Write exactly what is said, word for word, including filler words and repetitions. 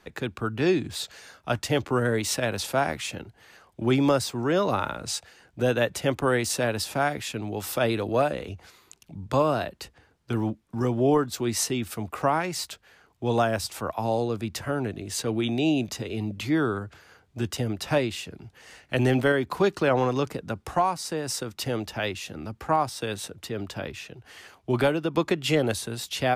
that could produce a temporary satisfaction, we must realize that that temporary satisfaction will fade away, but the re- rewards we see from Christ will last for all of eternity. So we need to endure the temptation. And then very quickly, I want to look at the process of temptation, the process of temptation. We'll go to the book of Genesis, chapter